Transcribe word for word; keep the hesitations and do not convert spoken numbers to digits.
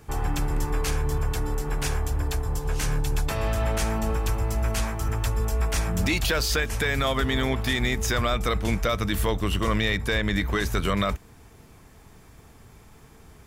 diciassette e nove minuti, inizia un'altra puntata di Focus Economia, i temi di questa giornata.